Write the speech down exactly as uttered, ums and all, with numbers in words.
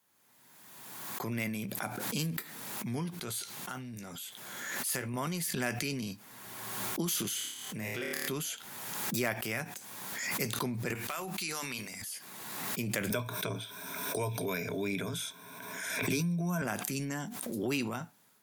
Cuneni ab inc multos annos sermonis Latini usus neglectus iaceat, et cum perpauci homines inter doctos quoque viros lingua Latina viva